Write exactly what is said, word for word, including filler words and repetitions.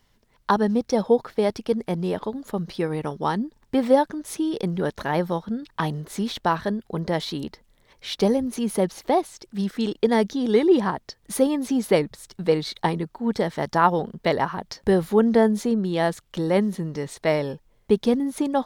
Aber mit der hochwertigen Ernährung von Purina One bewirken Sie in nur drei Wochen einen sichtbaren Unterschied. Stellen Sie selbst fest, wie viel Energie Lilly hat. Sehen Sie selbst, welch eine gute Verdauung Bella hat. Bewundern Sie Mias glänzendes Fell. Beginnen Sie noch